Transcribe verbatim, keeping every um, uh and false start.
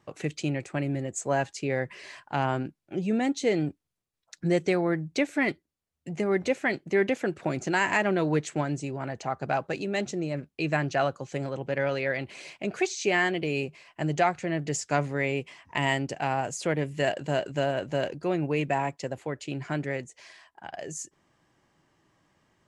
fifteen or twenty minutes left here. Um, you mentioned that there were different There were different, there are different points, and I, I don't know which ones you want to talk about, but you mentioned the evangelical thing a little bit earlier, and and Christianity and the doctrine of discovery, and uh, sort of the the the the going way back to the fourteen hundreds. Uh,